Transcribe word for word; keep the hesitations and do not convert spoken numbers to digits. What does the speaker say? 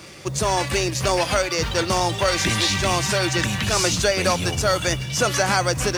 Tone beams, no hurt it. The long versions with strong surges coming straight off the turban. Some Sahara to the